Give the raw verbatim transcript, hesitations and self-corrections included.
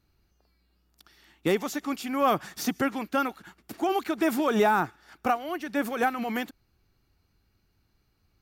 E aí você continua se perguntando, como que eu devo olhar? Para onde eu devo olhar no momento?